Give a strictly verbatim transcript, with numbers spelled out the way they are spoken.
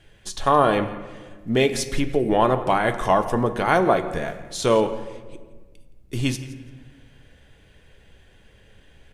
Time makes people want to buy a car from a guy like that. So he's